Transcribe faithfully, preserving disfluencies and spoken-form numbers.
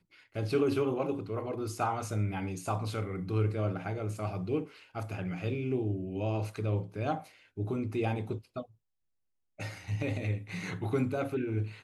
كان شغل شغل برضه، كنت بروح برضه الساعة مثلا يعني الساعة اتناشر الظهر كده ولا حاجة، ولا الساعة واحدة الظهر، أفتح المحل وأقف كده وبتاع. وكنت يعني كنت وكنت قافل